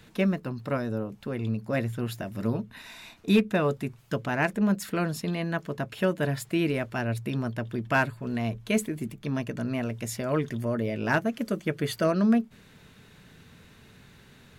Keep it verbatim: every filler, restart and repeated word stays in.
και με τον πρόεδρο του Ελληνικού Ερυθρού Σταυρού. Είπε ότι το παράρτημα της Φλόρενς είναι ένα από τα πιο δραστήρια παραρτήματα που υπάρχουν και στη Δυτική Μακεδονία αλλά και σε όλη τη Βόρεια Ελλάδα, και το διαπιστώνουμε